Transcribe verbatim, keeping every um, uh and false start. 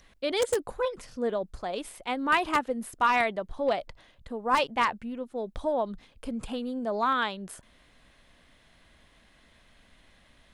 It is a quaint little place and might have inspired the poet to write that beautiful poem containing the lines,